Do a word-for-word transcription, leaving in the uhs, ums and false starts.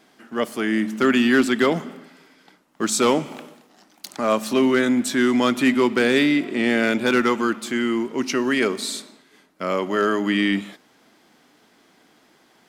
roughly thirty years ago or so. Uh, flew into Montego Bay and headed over to Ocho Rios, uh, where we